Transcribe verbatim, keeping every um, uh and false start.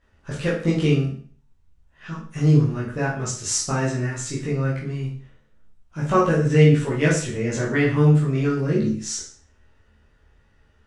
I've kept thinking how anyone like that must despise a nasty thing like me. I thought that the day before yesterday as I ran home from the young ladies.